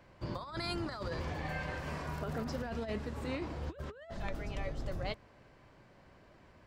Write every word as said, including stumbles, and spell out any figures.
Morning, Melbourne. Welcome to Adelaide, Fitzy. Should I bring it over to the red?